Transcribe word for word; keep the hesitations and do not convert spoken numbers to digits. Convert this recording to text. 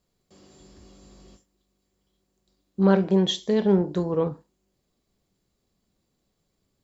моргенштерн дуру